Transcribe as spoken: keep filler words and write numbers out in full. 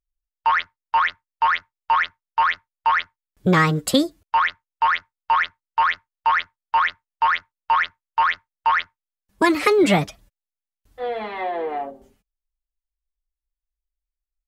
ninety, one hundred.